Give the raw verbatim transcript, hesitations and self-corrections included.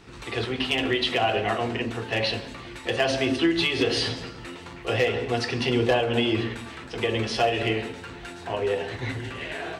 because we can't reach God in our own imperfection. It has to be through Jesus. But hey, let's continue with Adam and Eve. So I'm getting excited here. Oh yeah.